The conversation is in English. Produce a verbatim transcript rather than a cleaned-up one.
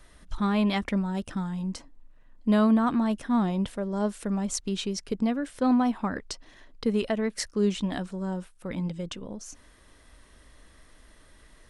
Pine after my kind. No, not my kind, for love for my species could never fill my heart to the utter exclusion of love for individuals.